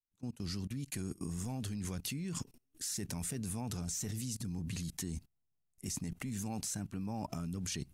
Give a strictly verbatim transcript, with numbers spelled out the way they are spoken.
compte aujourd'hui que vendre une voiture, c'est en fait vendre un service de mobilité. Et ce n'est plus vendre simplement un objet.